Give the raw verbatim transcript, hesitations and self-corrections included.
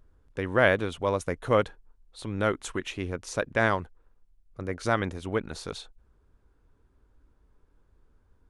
They read, as well as they could, some notes which he had set down, and examined his witnesses.